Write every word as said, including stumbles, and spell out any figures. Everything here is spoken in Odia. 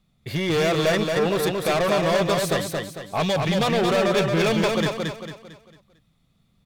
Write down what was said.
ଏହି ଏୟାରଲାଇନ୍ କୌଣସି କାରଣ ନ ଦର୍ଶାଇ ଆମ ବିମାନ ଉଡ଼ାଣରେ ବିଳମ୍ବ କରି